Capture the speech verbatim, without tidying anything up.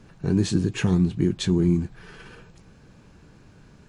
and this is the trans-butyrene